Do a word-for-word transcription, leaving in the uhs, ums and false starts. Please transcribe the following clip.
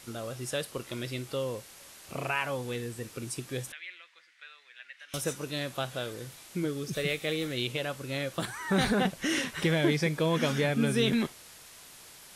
andaba así, ¿sabes? Porque me siento raro, güey, desde el principio. Está bien loco ese pedo, güey, la neta. No sé por qué me pasa, güey. Me gustaría que alguien me dijera por qué me pasa. Que me avisen cómo cambiarlo. Sí,